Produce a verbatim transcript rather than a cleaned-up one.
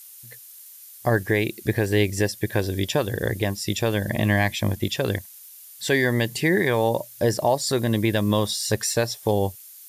are great because they exist because of each other, or against each other, or interaction with each other. So your material is also going to be the most successful